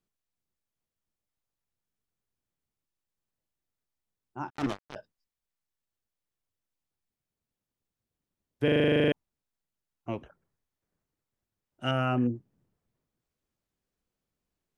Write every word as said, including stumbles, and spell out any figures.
I'm upset. Very okay. Um,